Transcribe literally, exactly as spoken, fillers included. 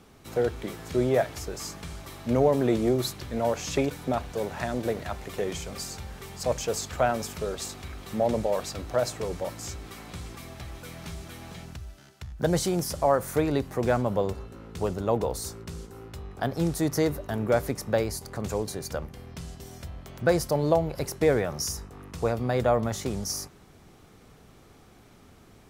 thirty three axis, normally used in our sheet metal handling applications, such as transfers, monobars and press robots. The machines are freely programmable with Logos, an intuitive and graphics-based control system. Based on long experience, we have made our machines